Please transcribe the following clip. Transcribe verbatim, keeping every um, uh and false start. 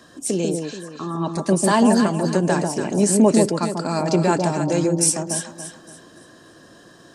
потенциальных работодателей. Они смотрят, как ребята отдаются